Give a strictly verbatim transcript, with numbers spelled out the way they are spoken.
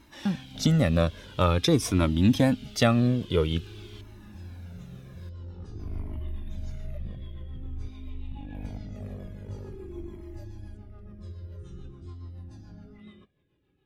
嗯，今年呢，呃，这次呢，明天将有一。